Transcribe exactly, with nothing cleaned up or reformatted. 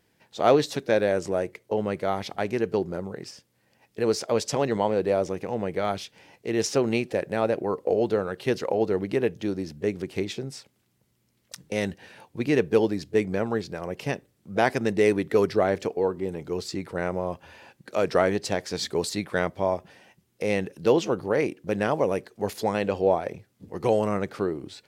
So I always took that as like, oh my gosh, I get to build memories. And it was, I was telling your mom the other day, I was like, oh my gosh, it is so neat that now that we're older and our kids are older, we get to do these big vacations and we get to build these big memories now. And I can't, back in the day, we'd go drive to Oregon and go see grandma, uh, drive to Texas, go see grandpa. And those were great. But now we're like, we're flying to Hawaii. We're going on a cruise.